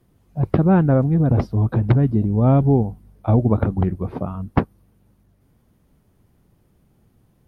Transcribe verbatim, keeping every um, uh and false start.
Ati “Abana bamwe barasohoka ntibagere iwabo ahubwo bakagurirwa fanta